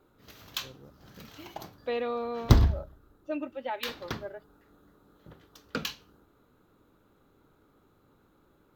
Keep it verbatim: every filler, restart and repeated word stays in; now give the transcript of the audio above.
Pero son grupos ya viejos, me refiero.